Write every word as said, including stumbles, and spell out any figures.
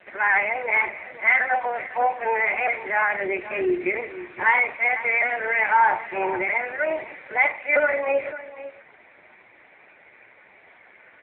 flying, and animals poking their heads out of the cages. I sat there rehearsing them. Let's do it.